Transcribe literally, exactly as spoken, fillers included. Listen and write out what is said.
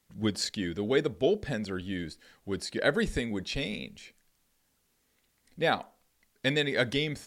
would skew. The way the bullpens are used would skew. Everything would change. Now, and then a game